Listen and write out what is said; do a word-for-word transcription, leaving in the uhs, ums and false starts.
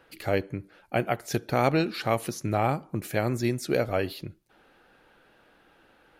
ein akzeptabel scharfes Nah- und Fernsehen zu erreichen.